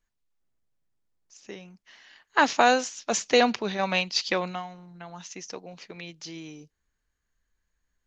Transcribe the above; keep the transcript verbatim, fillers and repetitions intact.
Sim. Ah, faz faz tempo realmente que eu não não assisto algum filme de